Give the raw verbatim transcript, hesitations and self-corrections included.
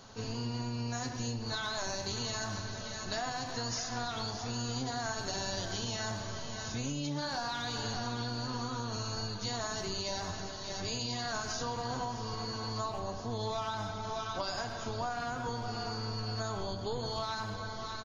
جنة عالية لا تسمع فيها لاغية فيها عين جارية فيها سرر مرفوعة وأكواب موضوعة